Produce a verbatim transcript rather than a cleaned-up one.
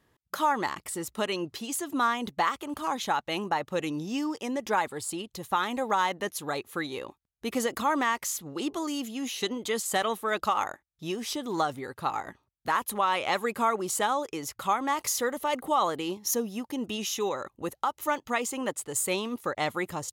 CarMax is putting peace of mind back in car shopping by putting you in the driver's seat to find a ride that's right for you. Because at CarMax, we believe you shouldn't just settle for a car. You should love your car. That's why every car we sell is CarMax certified quality, so you can be sure with upfront pricing that's the same for every customer.